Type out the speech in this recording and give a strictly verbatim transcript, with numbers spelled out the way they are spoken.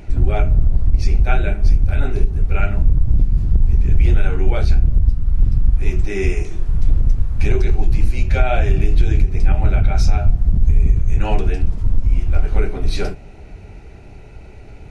este lugar y se instalan, se instalan desde temprano, este, bien a la uruguaya. Este, creo que justifica el hecho de que tengamos la casa eh, en orden y en las mejores condiciones.